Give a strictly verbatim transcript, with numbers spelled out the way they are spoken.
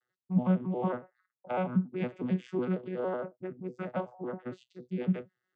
more and more. Um, we have to make sure that we are that we have enough workers at the end of